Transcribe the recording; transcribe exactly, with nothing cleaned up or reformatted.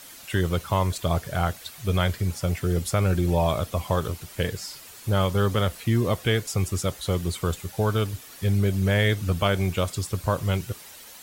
of the Comstock Act, the nineteenth century obscenity law, at the heart of the case. Now, there have been a few updates since this episode was first recorded. In mid-May, the Biden Justice Department